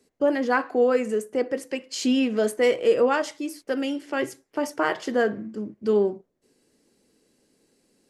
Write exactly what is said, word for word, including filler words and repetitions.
Planejar coisas, ter perspectivas, ter, eu acho que isso também faz, faz parte da, do, do,